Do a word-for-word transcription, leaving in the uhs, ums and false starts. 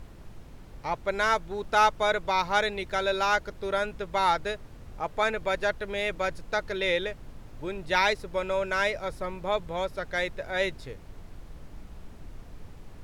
अपना बूता पर बाहर निकललाक तुरन्त बाद अपन बजटमे बचतक लेल गुंजाइस बनओनाइ असम्भव भऽ सकैत अछि।